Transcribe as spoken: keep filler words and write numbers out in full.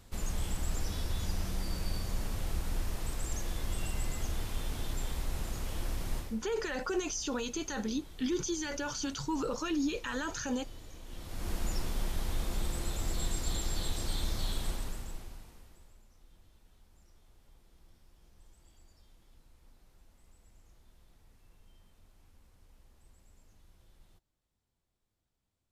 Dès que la connexion est établie, l'utilisateur se trouve relié à l'intranet.